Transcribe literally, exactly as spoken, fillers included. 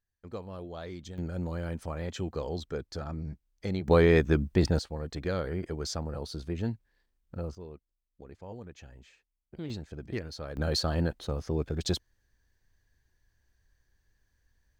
I've got my wage and, and my own financial goals, but um, anywhere the business wanted to go, it was someone else's vision. And I thought, what if I want to change the vision for the business? Yeah. I had no say in it, so I thought it was just